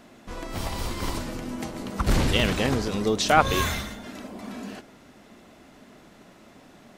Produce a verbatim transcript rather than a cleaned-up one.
Damn, the game is a little choppy.